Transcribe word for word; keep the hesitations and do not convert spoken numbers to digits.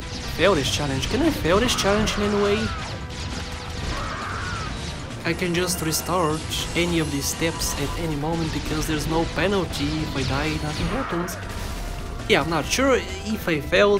Fail this challenge. Can I fail this challenge in any way? I can just restart any of these steps at any moment because there's no penalty. If I die, nothing happens. Yeah, I'm not sure if I failed